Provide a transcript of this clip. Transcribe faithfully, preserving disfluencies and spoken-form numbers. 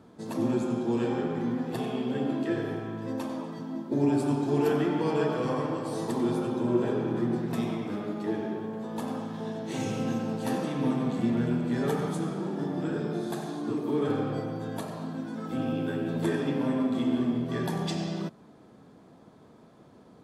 Urez ducorele bine che Urez ducorele pare ganas Urez ducorele bine che Hinen che di manchinen che Urez ducorele Hinen che di manchinen che